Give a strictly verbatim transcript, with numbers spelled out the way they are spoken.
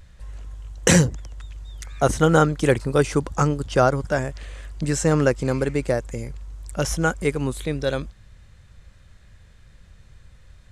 असना नाम की लड़कियों का शुभ अंक चार होता है, जिसे हम लकी नंबर भी कहते हैं। असना एक मुस्लिम धर्म